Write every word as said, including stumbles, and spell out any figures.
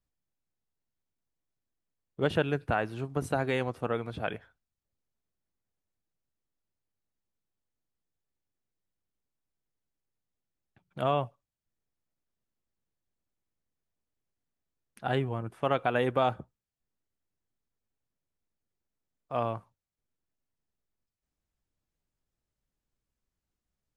يا باشا اللي انت عايزه، شوف بس حاجة ايه ما اتفرجناش عليها. اه. ايوه، هنتفرج على ايه بقى؟ اه.